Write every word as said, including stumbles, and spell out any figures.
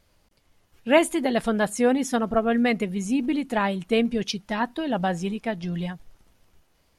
Resti delle fondazioni sono probabilmente visibili tra il tempio citato e la Basilica Giulia.